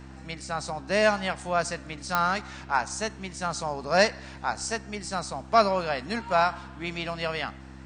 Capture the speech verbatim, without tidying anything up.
mille cinq cents, dernière fois à sept mille cinq, à sept mille cinq cents Audrey, à sept mille cinq cents, pas de regret nulle part, huit mille on y revient.